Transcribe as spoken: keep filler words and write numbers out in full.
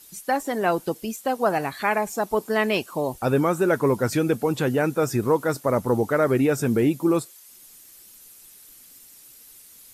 Estás en la autopista Guadalajara-Zapotlanejo. Además de la colocación de ponchallantas y rocas para provocar averías en vehículos,